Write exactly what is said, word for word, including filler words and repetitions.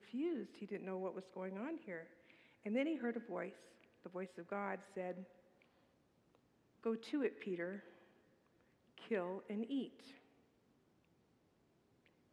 confused. He didn't know what was going on here. And then he heard a voice. The voice of God said, "Go to it, Peter. Kill and eat."